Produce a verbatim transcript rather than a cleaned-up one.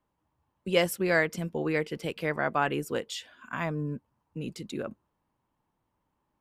yes, we are a temple. We are to take care of our bodies, which I need to do a